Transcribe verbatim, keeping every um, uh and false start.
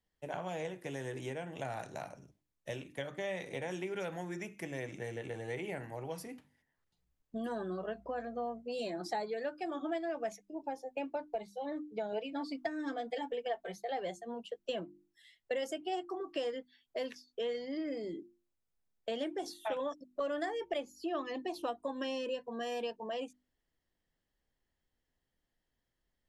Esperaba él que le leyeran la, la, el, creo que era el libro de Moby Dick que le, le, le- le leían o algo así. No, no recuerdo bien. O sea, yo lo que más o menos lo que pasa es que fue hace tiempo, por eso yo ahorita no soy tan amante de las películas, pero esa la vi hace mucho tiempo. Pero ese que es como que él, él, él, él empezó por una depresión, él empezó a comer y a comer y a comer y